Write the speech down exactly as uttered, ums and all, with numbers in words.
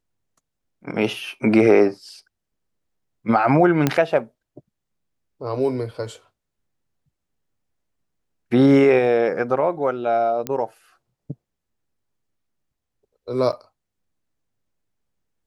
مش جهاز معمول من خشب. معمول من خشب. في آه، ادراج ولا ظرف؟ لا.